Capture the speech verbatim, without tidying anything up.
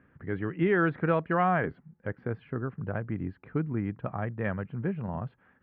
because your ears could help your eyes. Excess sugar from diabetes could lead to eye damage and vision loss.